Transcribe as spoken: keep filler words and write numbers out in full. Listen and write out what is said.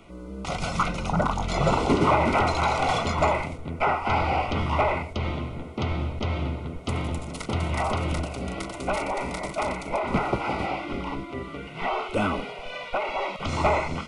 Down.